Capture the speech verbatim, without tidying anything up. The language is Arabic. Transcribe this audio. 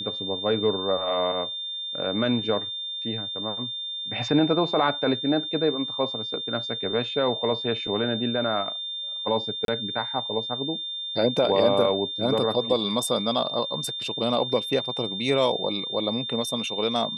انت سوبرفايزر مانجر فيها، تمام، بحيث ان انت توصل على الثلاثينات كده يبقى انت خلاص رسقت نفسك يا باشا، وخلاص هي الشغلانه دي اللي انا خلاص التراك بتاعها خلاص هاخده يعني انت و... يعني انت يعني انت وتتدرج فيها. تفضل مثلا ان انا امسك في شغلانه افضل فيها فتره كبيره، ولا ولا ممكن مثلا شغلانه